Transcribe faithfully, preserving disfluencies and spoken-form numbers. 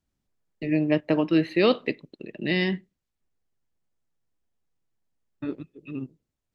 自分がやったことですよってことだよね。うんうんうん。